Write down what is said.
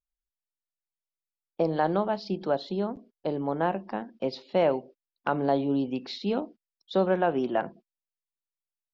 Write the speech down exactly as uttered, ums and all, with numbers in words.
En la nova situació, el monarca es féu amb la jurisdicció sobre la vila.